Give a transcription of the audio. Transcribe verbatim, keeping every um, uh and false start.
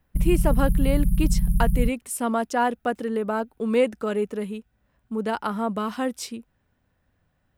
अतिथिसभक लेल किछु अतिरिक्त समाचार पत्र लेबाक उमेद करैत रही मुदा अहाँ बाहर छी।